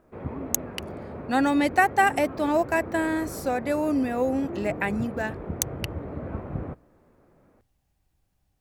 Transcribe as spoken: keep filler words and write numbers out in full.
Nɔnɔmetata etɔ̃awo katã sɔ ɖe wo nɔewo ŋu le anyigba.